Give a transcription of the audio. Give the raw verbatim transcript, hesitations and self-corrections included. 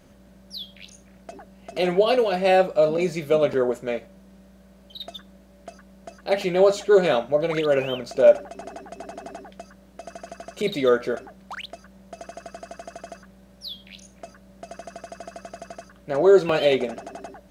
And why do I have a lazy villager with me? Actually, you know what? Screw him. We're going to get rid of him instead. Keep the archer. Now, where's my Aegon?